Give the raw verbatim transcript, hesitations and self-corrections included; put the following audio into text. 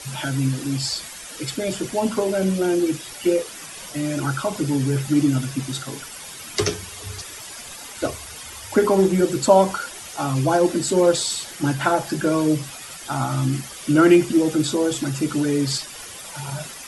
having at least experience with one programming language, Git, and are comfortable with reading other people's code. So, quick overview of the talk, uh, why open source, my path to go, um, learning through open source, my takeaways, uh,